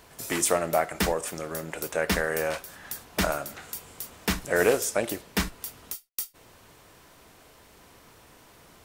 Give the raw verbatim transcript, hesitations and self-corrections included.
beats running back and forth from the room to the tech area. Um, there it is. Thank you.